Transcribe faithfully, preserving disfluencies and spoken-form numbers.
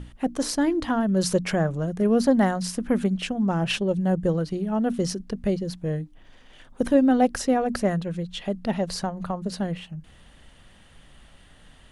At the same time as the traveller, there was announced the provincial marshal of nobility on a visit to Petersburg, with whom Alexey Alexandrovitch had to have some conversation.